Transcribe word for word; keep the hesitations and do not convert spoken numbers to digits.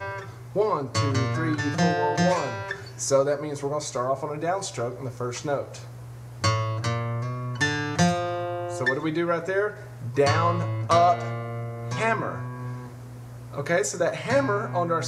One, two, three, four, one. So that means we're going to start off on a downstroke in the first note. So what do we do right there? Down, up, hammer. Okay, so that hammer on our